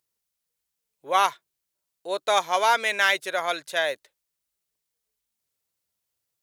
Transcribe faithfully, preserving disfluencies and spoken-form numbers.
वाह! ओ तऽ हवा मे नाचि रहल छथि।